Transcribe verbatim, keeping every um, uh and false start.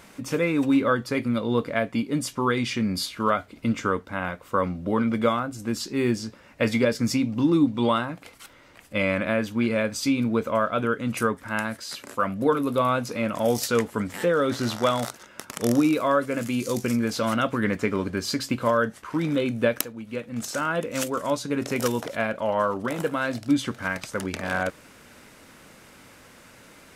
Today we are taking a look at the Inspiration Struck intro pack from Born of the Gods. This is, as you guys can see, blue-black. And as we have seen with our other intro packs from Born of the Gods and also from Theros as well, we are going to be opening this on up. We're going to take a look at the sixty card pre-made deck that we get inside, and we're also going to take a look at our randomized booster packs that we have.